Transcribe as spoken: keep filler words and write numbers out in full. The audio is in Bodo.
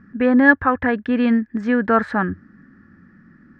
बेनो फावथायगिरिनि जिउ दर्शन।